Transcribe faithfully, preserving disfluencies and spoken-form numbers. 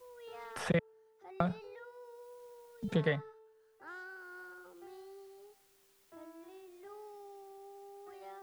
Sí. ¿Qué qué?